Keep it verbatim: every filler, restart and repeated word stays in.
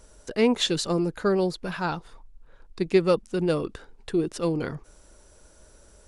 anxious on the Colonel's behalf to give up the note to its owner.